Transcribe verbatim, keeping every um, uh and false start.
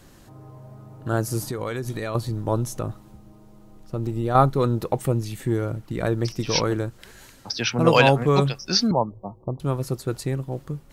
Na, also die Eule sieht eher aus wie ein Monster. Das haben die gejagt und opfern sie für die allmächtige Eule. Hast du dir schon mal eine Eule angeguckt? Das ist ein Monster. Kannst du mir was dazu erzählen, Raupe?